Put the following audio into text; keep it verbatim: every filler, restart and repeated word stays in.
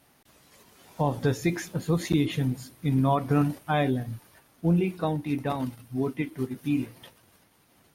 Of the six associations in Northern Ireland, only County Down voted to repeal it.